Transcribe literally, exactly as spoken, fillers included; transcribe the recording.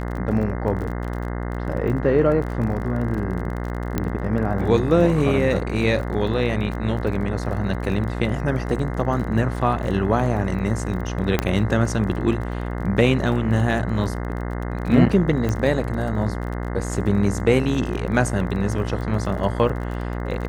قدامه مقابل. فانت ايه رأيك في موضوع اللي بيتعمل على والله هي هي والله يعني نقطة جميلة صراحة انك اتكلمت فيها. احنا محتاجين طبعا نرفع الوعي على الناس اللي مش مدركة. يعني انت مثلا بتقول باين اوي انها نصب، ممكن بالنسبة لك انها نصب، بس بالنسبة لي مثلا بالنسبة لشخص مثلا اخر